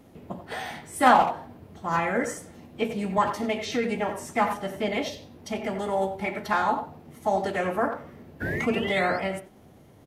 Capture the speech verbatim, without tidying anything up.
So, pliers, if you want to make sure you don't scuff the finish, take a little paper towel, fold it over, put it there as